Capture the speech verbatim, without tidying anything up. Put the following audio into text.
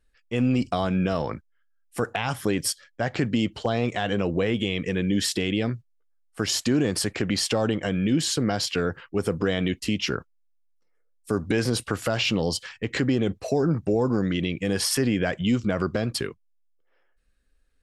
in the unknown. For athletes, that could be playing at an away game in a new stadium. For students, it could be starting a new semester with a brand new teacher. For business professionals, it could be an important boardroom meeting in a city that you've never been to.